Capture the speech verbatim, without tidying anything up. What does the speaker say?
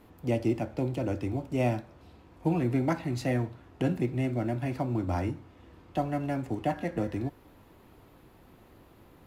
và chỉ tập trung cho đội tuyển quốc gia. Huấn luyện viên Park Hang-seo đến Việt Nam vào năm hai không một bảy. Trong năm năm phụ trách các đội tuyển quốc gia.